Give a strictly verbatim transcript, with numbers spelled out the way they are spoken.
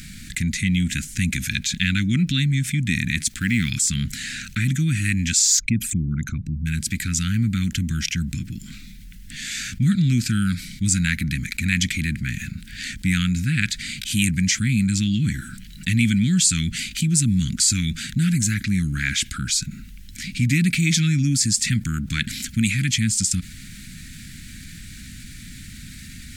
continue to think of it, and I wouldn't blame you if you did. It's pretty awesome. I'd go ahead and just skip forward a couple of minutes because I'm about to burst your bubble. Martin Luther was an academic, an educated man. Beyond that, he had been trained as a lawyer. And even more so, he was a monk, so not exactly a rash person. He did occasionally lose his temper, but when he had a chance to stop